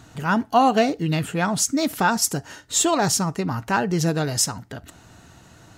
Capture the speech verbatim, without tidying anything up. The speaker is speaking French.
Graham aurait une influence néfaste sur la santé mentale des adolescentes.